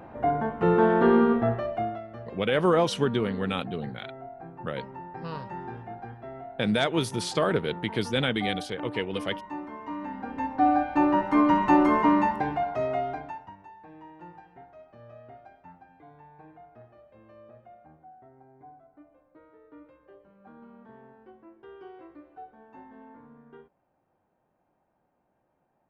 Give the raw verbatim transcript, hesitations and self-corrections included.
Whatever else we're doing, we're not doing that, right? Hmm. And that was the start of it, because then I began to say, okay, well, if I